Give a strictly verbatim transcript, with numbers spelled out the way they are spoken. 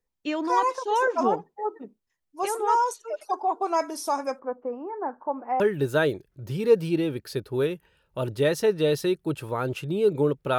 eu não Caraca, absorvo. Você eu não absorvo. seu corpo não absorve a proteína? Como é? Design धीरे-धीरे विकसित हुए और जैसे-जैसे कुछ वांछनीय गुण प्राप्त